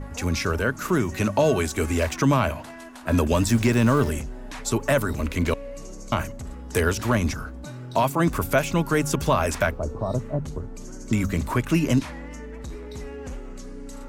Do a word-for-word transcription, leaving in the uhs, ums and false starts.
to ensure their crew can always go the extra mile, and the ones who get in early so everyone can go time. There's Grainger, offering professional-grade supplies backed by product experts so you can quickly and